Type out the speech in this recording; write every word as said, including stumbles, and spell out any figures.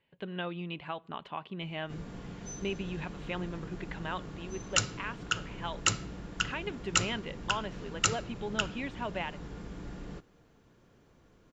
Let them know you need help not talking to him. Maybe you have a family member who could come out and be with, like, ask for help. Kind of demand it, honestly. Like, let people know, here's how bad it is.